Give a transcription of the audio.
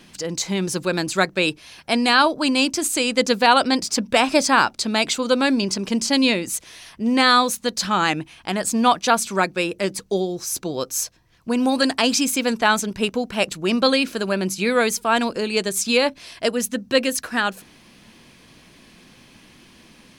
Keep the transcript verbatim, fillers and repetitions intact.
in terms of women's rugby. And now we need to see the development to back it up, to make sure the momentum continues. Now's the time, and it's not just rugby, it's all sports. When more than eighty-seven thousand people packed Wembley for the Women's Euros final earlier this year, it was the biggest crowd